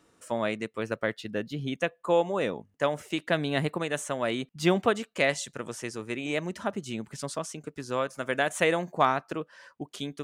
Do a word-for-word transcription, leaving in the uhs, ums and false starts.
aí depois da partida de Rita, como eu. Então fica a minha recomendação aí de um podcast pra vocês ouvirem, e é muito rapidinho, porque são só cinco episódios, na verdade saíram quatro, o quinto